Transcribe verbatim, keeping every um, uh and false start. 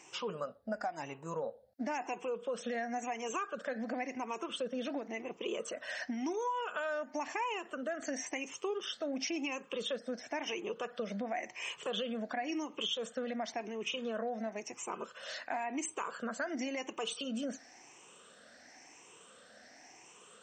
Шульман на канале «Бюро». Да, это после названия «Запад» как бы говорит нам о том, что это ежегодное мероприятие. Но э, плохая тенденция состоит в том, что учения предшествуют вторжению. Так тоже бывает. Вторжению в Украину предшествовали масштабные учения ровно в этих самых э, местах. На самом деле это почти единственное.